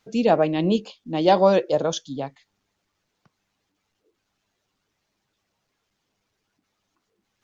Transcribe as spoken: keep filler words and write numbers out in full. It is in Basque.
Tira, baina nik nahiago erroskillak.